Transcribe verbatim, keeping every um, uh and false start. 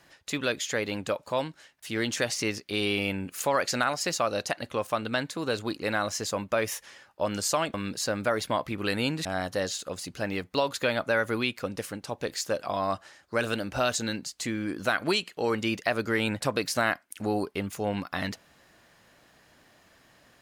two blokes trading dot com. If you're interested in Forex analysis, either technical or fundamental, there's weekly analysis on both on the site. Um, some very smart people in the industry. Uh, there's obviously plenty of blogs going up there every week on different topics that are relevant and pertinent to that week, or indeed evergreen topics that will inform and